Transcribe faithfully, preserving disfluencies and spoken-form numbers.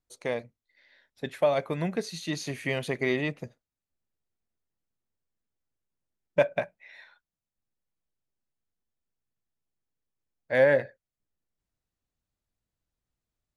Cara, se eu te falar que eu nunca assisti esse filme, você acredita? É,